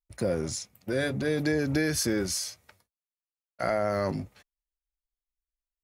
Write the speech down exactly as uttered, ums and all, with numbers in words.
because this is um